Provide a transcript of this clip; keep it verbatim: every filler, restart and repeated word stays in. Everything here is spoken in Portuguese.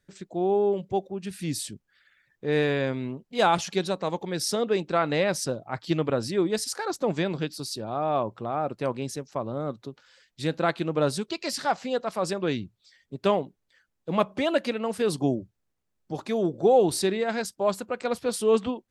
ficou um pouco difícil. É, e acho que ele já estava começando a entrar nessa aqui no Brasil, e esses caras estão vendo rede social, claro, tem alguém sempre falando tudo, de entrar aqui no Brasil. O que, que esse Rafinha está fazendo aí? Então, é uma pena que ele não fez gol, porque o gol seria a resposta para aquelas pessoas do